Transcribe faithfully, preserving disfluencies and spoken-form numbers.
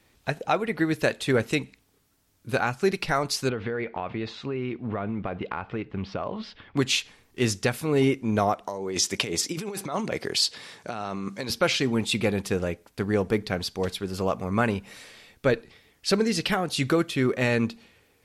I, th- I would agree with that too. I think the athlete accounts that are very obviously run by the athlete themselves, which is definitely not always the case, even with mountain bikers. Um, and especially once you get into like the real big time sports where there's a lot more money. But some of these accounts you go to and